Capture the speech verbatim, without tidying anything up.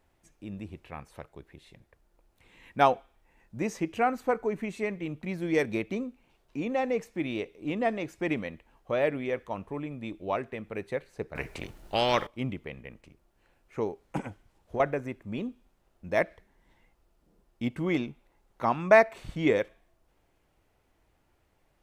in the heat transfer coefficient. Now, this heat transfer coefficient increase we are getting in an in an experiment where we are controlling the wall temperature separately or independently. So, what does it mean? That it will come back here